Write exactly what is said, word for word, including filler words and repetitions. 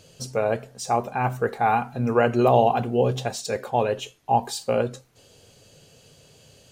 Johannesburg, South Africa and read law at Worcester College, Oxford.